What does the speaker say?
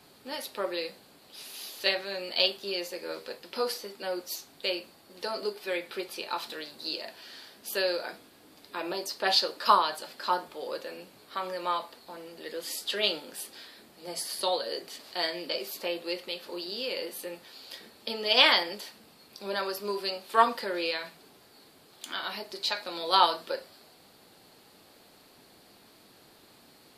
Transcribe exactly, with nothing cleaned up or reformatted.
That's probably seven, eight years ago, but the post-it notes, they don't look very pretty after a year. So I made special cards of cardboard and hung them up on little strings. And they're solid, and they stayed with me for years. And in the end, when I was moving from Korea, I had to chuck them all out, but